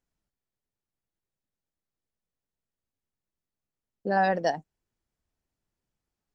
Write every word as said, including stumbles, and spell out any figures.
la verdad.